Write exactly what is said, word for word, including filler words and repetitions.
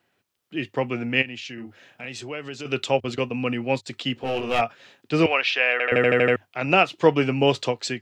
is probably the main issue. And it's whoever is at the top has got the money, wants to keep hold of that, doesn't want to share it. And that's probably the most toxic